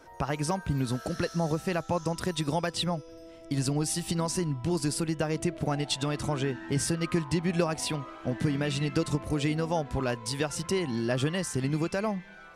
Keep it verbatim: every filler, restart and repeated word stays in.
Par exemple, ils nous ont complètement refait la porte d'entrée du grand bâtiment. Ils ont aussi financé une bourse de solidarité pour un étudiant étranger. Et ce n'est que le début de leur action. On peut imaginer d'autres projets innovants pour la diversité, la jeunesse et les nouveaux talents.